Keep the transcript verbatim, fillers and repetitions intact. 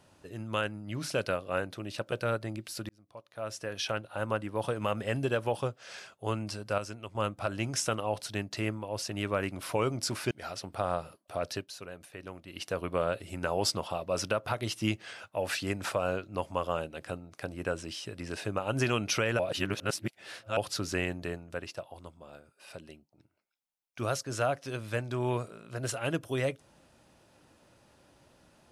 in meinen Newsletter reintun. Ich habe ja da, den gibt's zu diesem Podcast, der erscheint einmal die Woche, immer am Ende der Woche und da sind nochmal ein paar Links dann auch zu den Themen aus den jeweiligen Folgen zu finden. Ja, so ein paar, paar Tipps oder Empfehlungen, die ich darüber hinaus noch habe. Also da packe ich die auf jeden Fall nochmal rein. Da kann, kann jeder sich diese Filme ansehen und einen Trailer auch zu sehen, den werde ich da auch nochmal verlinken. Du hast gesagt, wenn du, wenn es eine Projekt